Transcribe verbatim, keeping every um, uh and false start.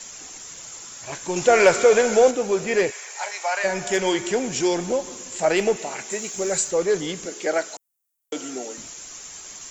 Raccontare la storia del mondo vuol dire arrivare anche a noi, che un giorno faremo parte di quella storia lì, perché racconta di noi.